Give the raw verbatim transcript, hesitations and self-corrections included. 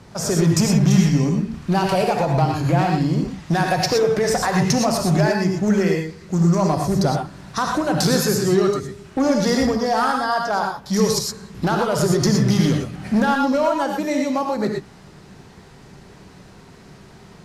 seventeen billion na akaweka kwa bank gani na akachukua hiyo pesa alituma siku gani kule kununua mafuta, hakuna traces yoyote. Huyo Njeri mwenyewe hana hata kiosk na kwa seventeen billion. Na mmeona vile hiyo mambo ime